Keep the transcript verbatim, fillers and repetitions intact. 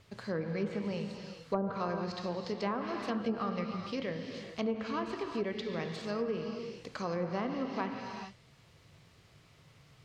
Occurring recently, one caller was told to download something on their computer, and it caused the computer to run slowly. The caller then requested